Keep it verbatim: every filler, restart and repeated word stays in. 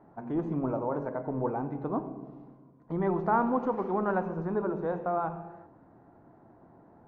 aquellos simuladores acá con volante y todo. Y me gustaba mucho porque, bueno, la sensación de velocidad estaba